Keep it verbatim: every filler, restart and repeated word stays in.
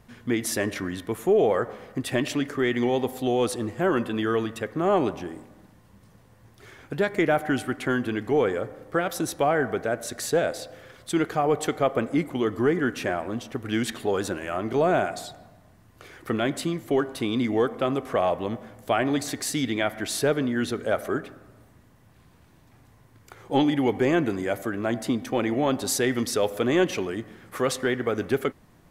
made centuries before, intentionally creating all the flaws inherent in the early technology. A decade after his return to Nagoya, perhaps inspired by that success, Tsunekawa took up an equal or greater challenge to produce cloisonné on glass. From nineteen fourteen, he worked on the problem, finally succeeding after seven years of effort, only to abandon the effort in nineteen twenty-one to save himself financially, frustrated by the difficulty